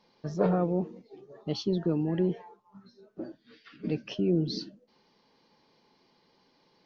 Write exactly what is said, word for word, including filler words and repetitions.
zahabu yashyizwe muri requiems